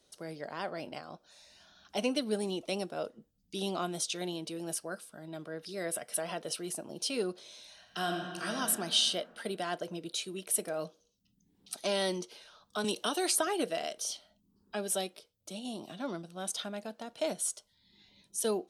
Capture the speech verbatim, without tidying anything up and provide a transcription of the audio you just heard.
where you're at right now. I think the really neat thing about being on this journey and doing this work for a number of years, because I had this recently too, um, I lost my shit pretty bad, like maybe two weeks ago. And on the other side of it, I was like, dang, I don't remember the last time I got that pissed. So